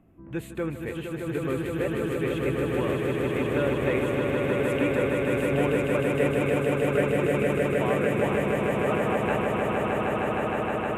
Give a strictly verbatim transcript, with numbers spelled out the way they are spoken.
The stonefish, the most venomous fish in the world. In third place, the mosquito, the smallest but deadliest, spread with far and wide.